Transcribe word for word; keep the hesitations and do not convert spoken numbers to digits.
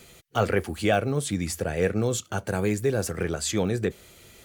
Al refugiarnos y distraernos a través de las relaciones de